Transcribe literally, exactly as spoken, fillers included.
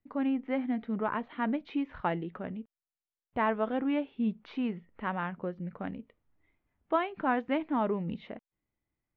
کنید ذهنتون رو از همه چیز خالی کنید. در واقع روی هیچ چیز تمرکز میکنید. با این کار ذهن آروم میشه.